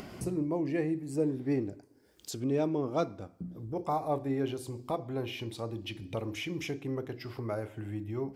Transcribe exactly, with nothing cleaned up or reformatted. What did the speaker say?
الموجة ميزان البناء تبنيها من غدا بقعة أرضية جات مقابلة للشمس، غادي تجيك الدار مشمشة كما كتشوفوا معايا في الفيديو.